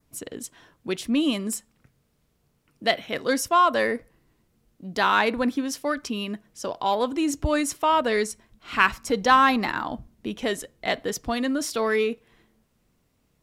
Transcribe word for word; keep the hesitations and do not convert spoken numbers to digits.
which means that Hitler's father died when he was fourteen, so all of these boys' fathers have to die now, because at this point in the story,